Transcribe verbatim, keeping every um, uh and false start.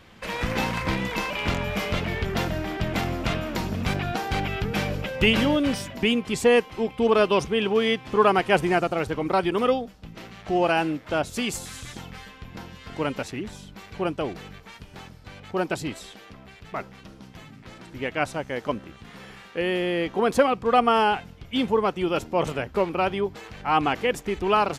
Dilluns vint-i-set d'octubre de dos mil vuit, programa que has dinat a través de Com Ràdio número quaranta-sis. quaranta-sis? quaranta-u. quaranta-sis. Bueno, estigui a casa que compti. Eh, comencem el programa informatiu d'esports de Com Ràdio amb aquests titulars